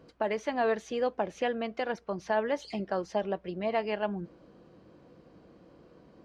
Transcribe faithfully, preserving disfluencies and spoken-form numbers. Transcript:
parecen haber sido parcialmente responsables en causar la Primera Guerra Mundial.